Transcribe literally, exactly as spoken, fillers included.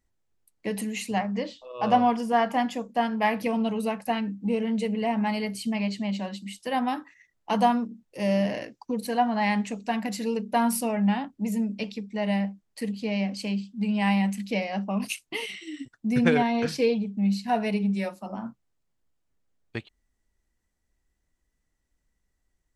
Götürmüşlerdir. Adam Aa, orada zaten çoktan belki onlar uzaktan görünce bile hemen iletişime geçmeye çalışmıştır ama adam e, kurtulamadan yani çoktan kaçırıldıktan sonra bizim ekiplere Türkiye'ye şey dünyaya Türkiye'ye falan dünyaya şeye gitmiş haberi gidiyor falan. peki